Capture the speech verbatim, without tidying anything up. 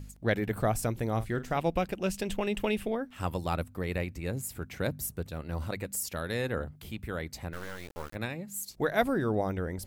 Ready to cross something off your travel bucket list in twenty twenty-four? Have a lot of great ideas for trips, but don't know how to get started or keep your itinerary organized? Wherever you're wandering,